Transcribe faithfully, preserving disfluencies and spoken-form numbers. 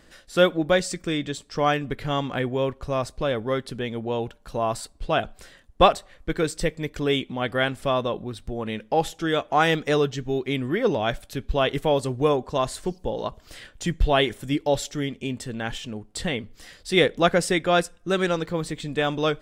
So we'll basically just try and become a world-class player, road to being a world-class player. But because technically my grandfather was born in Austria, I am eligible in real life to play, if I was a world-class footballer, to play for the Austrian international team. So yeah, like I said guys, let me know in the comment section down below,